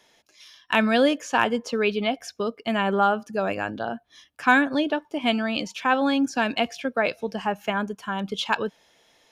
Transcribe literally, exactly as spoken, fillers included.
I'm really excited to read your next book, and I loved Going Under. Currently, Doctor Henry is traveling, so I'm extra grateful to have found the time to chat with